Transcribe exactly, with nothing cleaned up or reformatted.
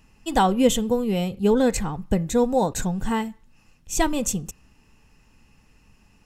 樱岛月神公园游乐场本周末重开，下面请听。